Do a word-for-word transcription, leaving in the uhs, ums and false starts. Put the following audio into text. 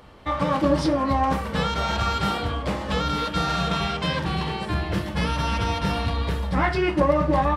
どうしような。阿基伯伯。